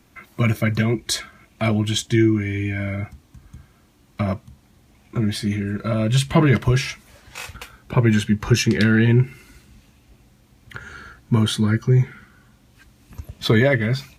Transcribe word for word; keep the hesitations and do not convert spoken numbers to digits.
But if I don't, I will just do a, uh, uh, let me see here, uh, just probably a push. Probably just be pushing air in, most likely. So yeah, guys,